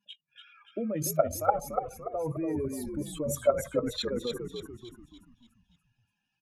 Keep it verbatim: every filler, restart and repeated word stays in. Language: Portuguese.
Uma startup, talvez por suas características